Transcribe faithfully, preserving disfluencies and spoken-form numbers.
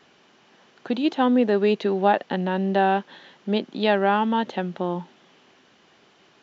Could YOU Tell Me The Way to Wat Ananda Metyarama Temple